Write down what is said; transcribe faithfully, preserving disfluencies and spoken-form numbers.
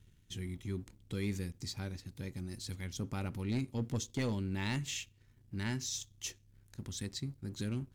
στο YouTube, το είδε, της άρεσε, το έκανε, σε ευχαριστώ πάρα πολύ. Όπως και ο Nash, Nash, κάπως έτσι, δεν ξέρω.